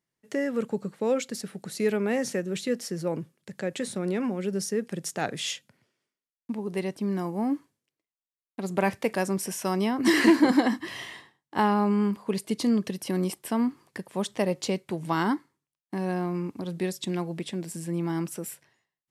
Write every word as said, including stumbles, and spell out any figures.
върху какво ще се фокусираме следващият сезон. Така че, Соня, може да се представиш. Благодаря ти много. Разбрахте, казвам се Соня. Ам, холистичен нутриционист съм. Какво ще рече това? Ам, разбира се, че много обичам да се занимавам с